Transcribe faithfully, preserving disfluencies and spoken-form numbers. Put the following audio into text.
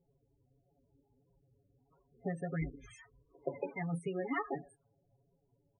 says the branch. And we'll see what happens.